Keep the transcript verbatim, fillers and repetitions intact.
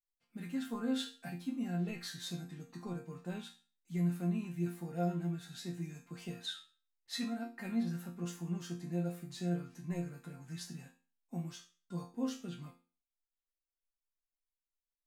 Μερικές φορές αρκεί μια λέξη σε ένα τηλεοπτικό ρεπορτάζ για να φανεί η διαφορά ανάμεσα σε δύο εποχές. Σήμερα κανείς δεν θα προσφωνούσε την Ella Fitzgerald, την νέγρα τραγουδίστρια, όμως το απόσπασμα